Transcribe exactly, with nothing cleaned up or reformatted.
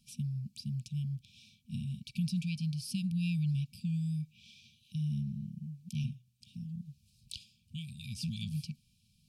some some time uh, to concentrate in the subway or in my car. Um, yeah. Um, yeah, it's really